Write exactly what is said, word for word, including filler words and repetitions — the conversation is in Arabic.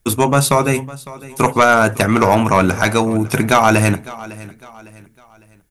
اسبوع بقى السعودية، تروح بقى تعملوا عمرة ولا حاجة وترجعوا على هنا.